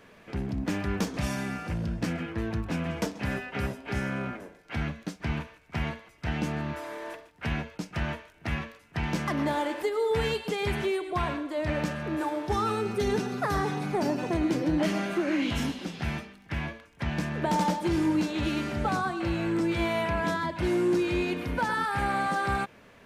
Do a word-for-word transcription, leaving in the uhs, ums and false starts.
Not at the weekdays you wonder, no wonder I have a little free. But I do it for you, yeah, I do it for